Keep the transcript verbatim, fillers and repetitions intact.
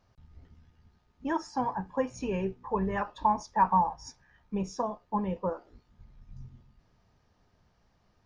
Ils sont appréciés pour leur transparence, mais sont onéreux.